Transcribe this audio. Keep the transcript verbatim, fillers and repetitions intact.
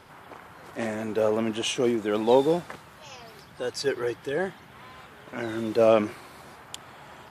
And uh, let me just show you their logo. That's it right there. And um,